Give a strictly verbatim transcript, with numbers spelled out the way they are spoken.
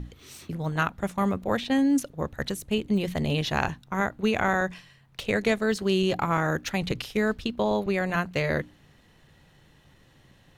you will not perform abortions or participate in euthanasia. Our, we are caregivers. We are trying to cure people. We are not there